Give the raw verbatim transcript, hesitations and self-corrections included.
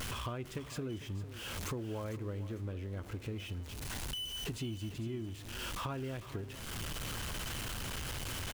high-tech solution for a wide range of measuring applications. It's easy to use, highly accurate,